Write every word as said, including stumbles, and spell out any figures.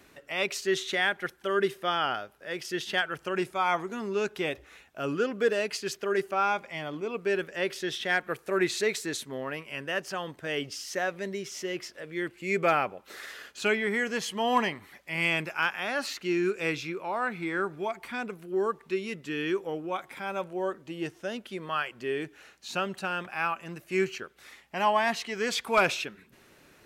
Exodus chapter thirty-five. Exodus chapter thirty-five. We're going to look at a little bit of Exodus thirty-five and a little bit of Exodus chapter thirty-six this morning, and that's on page seventy-six of your Pew Bible. So you're here this morning, and I ask you, as you are here, what kind of work do you do, or what kind of work do you think you might do sometime out in the future? And I'll ask you this question.